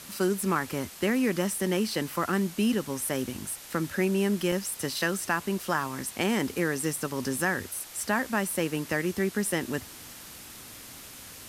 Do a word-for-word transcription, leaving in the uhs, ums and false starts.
Foods Market. They're your destination for unbeatable savings. From premium gifts to show-stopping flowers and irresistible desserts. Start by saving thirty-three percent with